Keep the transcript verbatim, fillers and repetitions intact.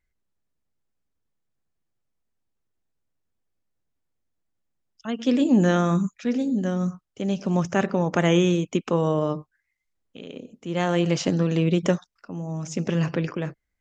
Ay, qué lindo, re lindo. Tienes como estar como para ahí, tipo, eh, tirado ahí leyendo un librito, como siempre en las películas.